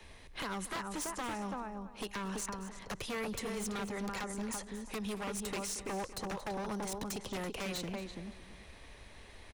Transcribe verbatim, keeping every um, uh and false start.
"How's that for style?" he asked, appearing to his mother and cousins, whom he was to escort to the hall on this particular occasion.